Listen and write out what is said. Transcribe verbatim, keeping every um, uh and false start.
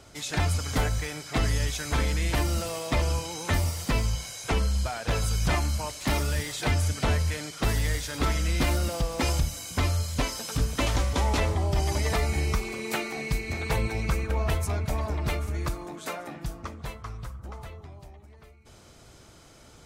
Subject in creation reading low, but it's a dumb population. Subject in creation reading low. Oh yeah, what's a confusion?